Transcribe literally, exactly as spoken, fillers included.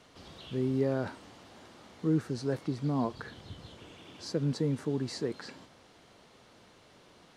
The uh, roof has left his mark. seventeen forty-six.